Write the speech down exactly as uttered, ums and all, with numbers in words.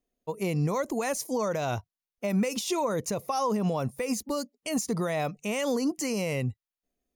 in Northwest Florida. And make sure to follow him on Facebook, Instagram, and LinkedIn.